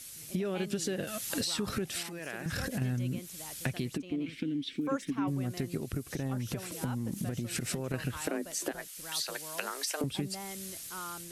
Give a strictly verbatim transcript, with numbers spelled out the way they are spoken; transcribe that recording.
Ja, dit was 'n so groot voorreg. Um, ek het 'n paar films voorgedoen, maar toe ek die oproep kry om, te, om by die vervaardiger gevra het, sal ek belangstel om soets.